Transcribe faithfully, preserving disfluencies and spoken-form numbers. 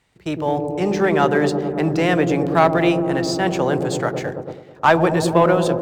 people, injuring others, and damaging property and essential infrastructure. Eyewitness photos of